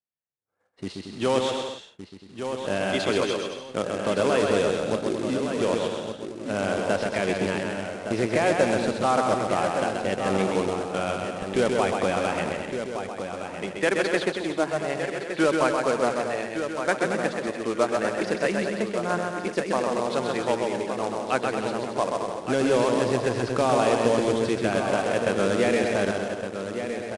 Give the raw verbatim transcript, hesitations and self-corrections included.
Siis jos, jos ää, iso jos, no, todella iso jos, mutta jos ää, tässä kävisi näin, niin se käytännössä tarkoittaa, että, että niin kuin, ää, työpaikkoja vähenee. Niin terveyskeskuksia vähenee, työpaikkoja vähenee, kaikki näköistä juttuja vähenee. Pistetään ihmiset tekemään itsepalvelua on sellaisia hommia, mitä on aikaisemmin saanut palvelua. No joo, ja sitten se skaala etu on just sitä, että, että järjestäydyt